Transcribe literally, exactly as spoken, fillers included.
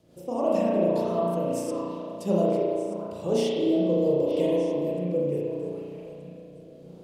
The thought of having a conference to like push the envelope of getting everybody to